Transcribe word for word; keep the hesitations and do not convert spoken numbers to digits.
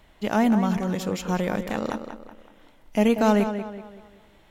Ja aina mahdollisuus harjoitella. Erika oli